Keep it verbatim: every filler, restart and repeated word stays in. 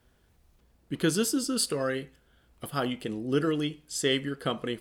Because this is a story of how you can literally save your company